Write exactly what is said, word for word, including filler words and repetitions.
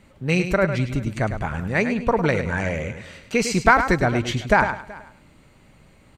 nei tragitti di campagna. Il problema è che si parte dalle città